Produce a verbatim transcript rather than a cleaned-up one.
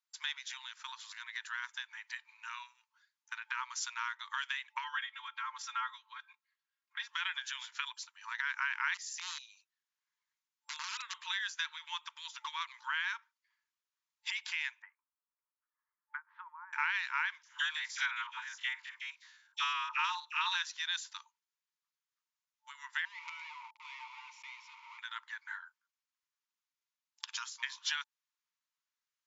maybe Julian Phillips was going to get drafted and they didn't know that Adama Sanogo, or they already knew Adama Sanogo wouldn't. But he's better than Julian Phillips to me. Like, I, I, I see a lot of the players that we want the Bulls to go out and grab, he can be. And so I, I, I'm really excited about his game, Jimmy. Uh, I'll, I'll ask you this, though. We were very high on a player last season who ended up getting hurt. Just, it's just